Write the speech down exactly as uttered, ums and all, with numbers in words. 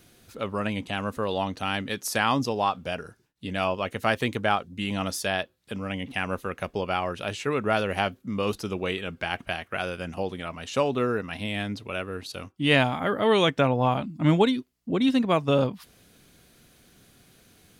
of running a camera for a long time, it sounds a lot better. You know, like if I think about being on a set and running a camera for a couple of hours, I sure would rather have most of the weight in a backpack rather than holding it on my shoulder, in my hands, whatever. So yeah, I, I really like that a lot. I mean, what do you what do you think about the